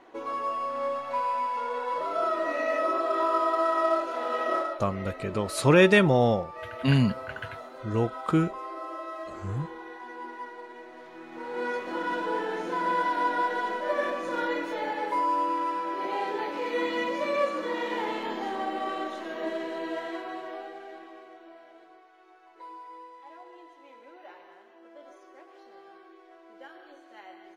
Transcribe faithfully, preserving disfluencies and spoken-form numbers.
たんだけど、それでも、うん。ろく、ん